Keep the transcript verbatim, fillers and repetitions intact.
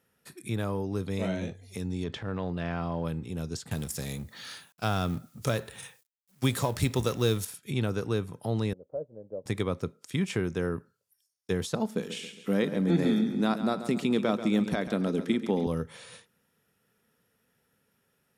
you know, living right. in the eternal now and, you know, this kind of thing. Um, but we call people that live, you know, that live only in the present and don't think about the future, they're they're selfish, right? I mean, they not not thinking about the impact on other people or